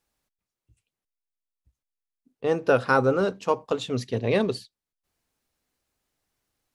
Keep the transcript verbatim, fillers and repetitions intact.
enter hadini chop qilishimiz kerak, biz.